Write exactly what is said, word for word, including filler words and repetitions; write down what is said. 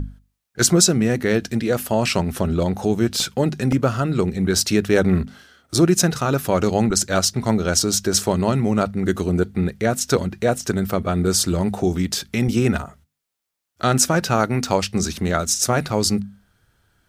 Es müsse mehr Geld in die Erforschung von Long-Covid und in die Behandlung investiert werden, so die zentrale Forderung des ersten Kongresses des vor neun Monaten gegründeten Ärzte- und Ärztinnenverbandes Long-Covid in Jena. An zwei Tagen tauschten sich mehr als zweitausend